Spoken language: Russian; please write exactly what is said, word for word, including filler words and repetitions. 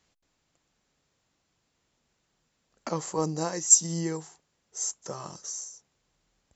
афанасьев стас